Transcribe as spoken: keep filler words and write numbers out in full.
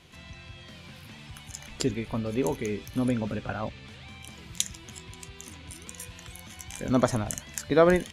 Es decir, que cuando digo que no vengo preparado. Pero no pasa nada. Quiero abrir